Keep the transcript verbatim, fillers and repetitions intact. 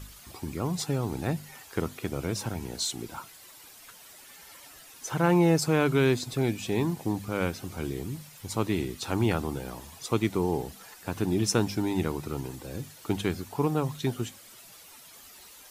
풍경 서영은의 그렇게 너를 사랑해였습니다. 사랑의 서약을 신청해 주신 공팔삼팔 님, 서디 잠이 안 오네요. 서디도 같은 일산 주민이라고 들었는데 근처에서 코로나 확진 소식